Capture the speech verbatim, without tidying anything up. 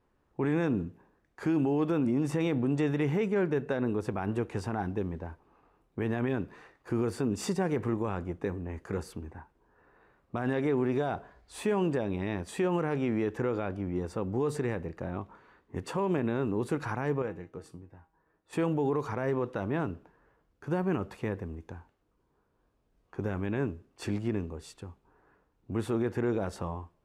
우리는 그 모든 인생의 문제들이 해결됐다는 것에 만족해서는 안 됩니다. 왜냐하면 그것은 시작에 불과하기 때문에 그렇습니다. 만약에 우리가 수영장에 수영을 하기 위해 들어가기 위해서 무엇을 해야 될까요? 처음에는 옷을 갈아입어야 될 것입니다. 수영복으로 갈아입었다면 그 다음엔 어떻게 해야 됩니까? 그 다음에는 즐기는 것이죠. 물속에 들어가서